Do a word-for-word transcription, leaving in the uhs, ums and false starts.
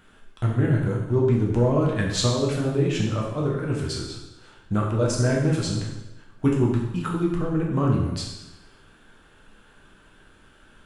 America will be the broad and solid foundation of other edifices, not less magnificent, which will be equally permanent monuments